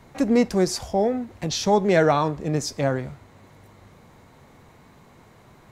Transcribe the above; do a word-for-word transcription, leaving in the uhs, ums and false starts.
He took me to his home and showed me around in his area.